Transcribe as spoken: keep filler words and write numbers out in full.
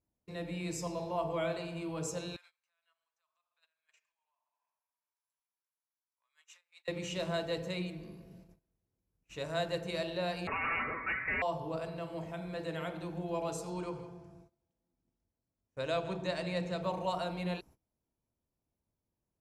النبي صلى الله عليه وسلم كان متقبلا مشكورا، ومن شهد بالشهادتين شهادة أن لا إله إلا الله وأن محمدًا عبده ورسوله فلا بد أن يتبرأ من